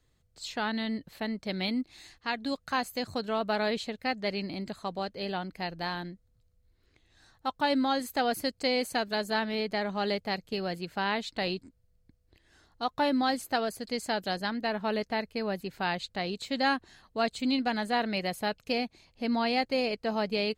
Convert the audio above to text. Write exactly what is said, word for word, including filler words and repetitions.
شانن فنتمن هر دو قصد خود را برای شرکت در این انتخابات اعلان کردند. آقای مالز توسط صدراعظم در حال ترک وظیفه‌اش تایید آقای مالز توسط صدراعظم در حال ترک وظیفه‌اش تایید شده و چنین به نظر می رسد که حمایت اتحادیه